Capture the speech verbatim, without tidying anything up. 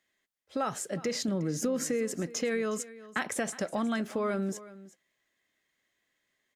plus additional resources, materials, access to online forums,